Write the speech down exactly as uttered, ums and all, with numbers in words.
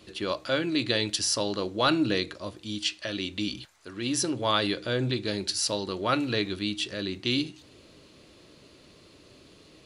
that you're only going to solder one leg of each L E D. The reason why you're only going to solder one leg of each L E D